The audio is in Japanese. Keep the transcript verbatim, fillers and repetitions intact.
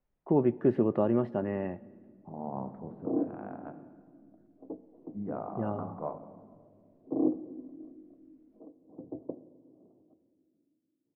構びっくりすることありましたね。ああ、そうですよね。いやー、いやーなんか